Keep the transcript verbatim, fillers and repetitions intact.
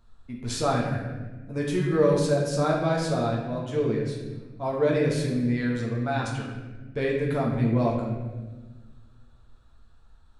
beside her, and the two girls sat side by side while Julius, already assuming the airs of a master, bade the company welcome.